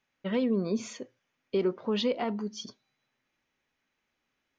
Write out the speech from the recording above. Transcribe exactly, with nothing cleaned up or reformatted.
réunissent et le projet aboutit.